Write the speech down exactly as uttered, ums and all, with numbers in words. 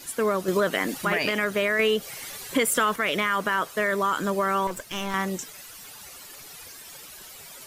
it's the world we live in. White right. men are very pissed off right now about their lot in the world, and